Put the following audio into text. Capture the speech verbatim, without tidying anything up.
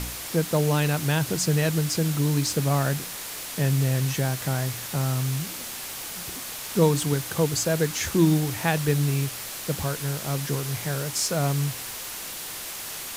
that they'll line up Matheson, Edmondson, Gouli, Savard, and then Xhekaj um, goes with Kovacevic, who had been the, the partner of Jordan Harris. Um,